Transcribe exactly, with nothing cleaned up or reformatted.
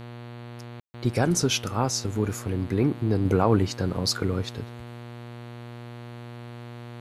Die ganze Straße wurde von den blinkenden Blaulichtern ausgeleuchtet.